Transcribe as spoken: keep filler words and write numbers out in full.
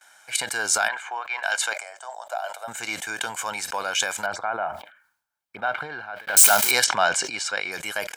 Ich nannte sein Vorgehen als Vergeltung unter anderem für die Tötung von Hisbollah-Chef Nasrallah. Im April hatte das Land erstmals Israel direkt